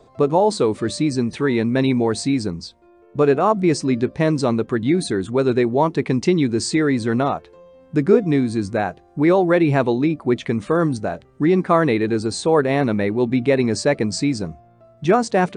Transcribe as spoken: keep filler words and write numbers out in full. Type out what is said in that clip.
but also for season three and many more seasons. But it obviously depends on the producers whether they want to continue the series or not. The good news is that we already have a leak which confirms that Reincarnated as a Sword anime will be getting a second season. Just after